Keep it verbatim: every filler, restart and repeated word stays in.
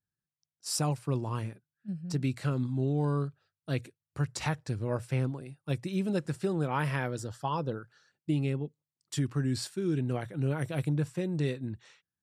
self-reliant, mm-hmm. to become more like protective of our family. Like the, even like the feeling that I have as a father, being able to produce food and know I, know I, I can defend it and